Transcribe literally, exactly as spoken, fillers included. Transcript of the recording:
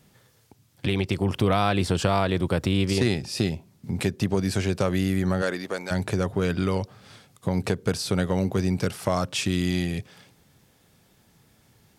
Limiti culturali, sociali, educativi? Sì, sì, in che tipo di società vivi, magari dipende anche da quello, con che persone comunque ti interfacci.